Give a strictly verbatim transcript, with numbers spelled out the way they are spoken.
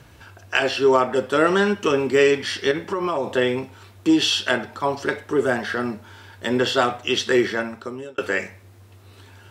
As you are determined to engage in promoting peace and conflict prevention in the Southeast Asian community.